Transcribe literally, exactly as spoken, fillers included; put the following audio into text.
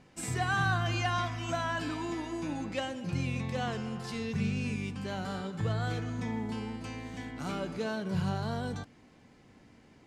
Sayang lalu gantikan cerita baru agar hati